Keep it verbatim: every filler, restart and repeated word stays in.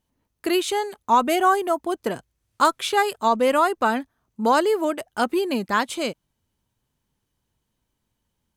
ક્રિશન ઓબેરોયનો પુત્ર અક્ષય ઓબેરોય પણ બોલિવૂડ અભિનેતા છે.